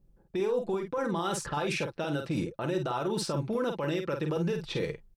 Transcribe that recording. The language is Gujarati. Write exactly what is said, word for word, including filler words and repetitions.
તેઓ કોઈ પણ માંસ ખાઈ શકતા નથી અને દારૂ સંપૂર્ણપણે પ્રતિબંધિત છે.